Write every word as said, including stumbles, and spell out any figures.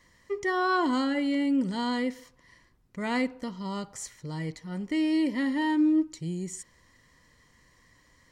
Dying life, bright the hawk's flight on the empty sky.